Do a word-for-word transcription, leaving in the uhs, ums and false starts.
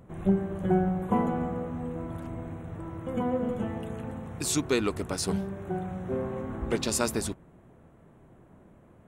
Supe lo que pasó. Rechazaste su...